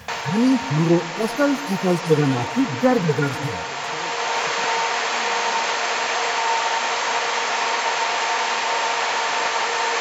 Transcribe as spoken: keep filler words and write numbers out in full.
हामी हाम्रो असल सफल सेवामाथि गर्व गर्छौँ।